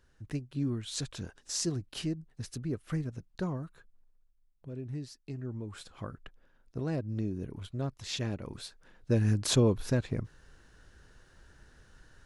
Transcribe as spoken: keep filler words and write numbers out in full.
and think you are such a silly kid as to be afraid of the dark." But in his innermost heart, the lad knew that it was not the shadows that had so upset him.